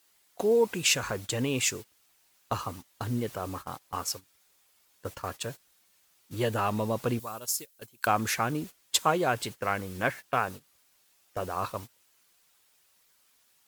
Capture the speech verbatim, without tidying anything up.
कोटिशः जनेषु अहम् अन्यतमः आसम्, तथा च यदा मम परिवारस्य अधिकांशानि छायाचित्राणि नष्टानि तदाहं